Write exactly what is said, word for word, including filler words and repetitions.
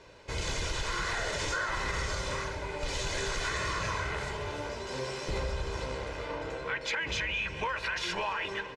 Attention, ye worthless swine!